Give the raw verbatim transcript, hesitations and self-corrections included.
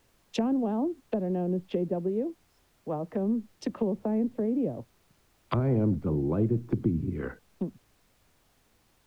John Wells, better known as J W, welcome to Cool Science Radio. I am delighted to be here.